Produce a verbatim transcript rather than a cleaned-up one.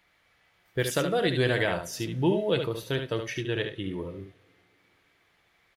Per salvare i due ragazzi, Boo è costretto a uccidere Ewell.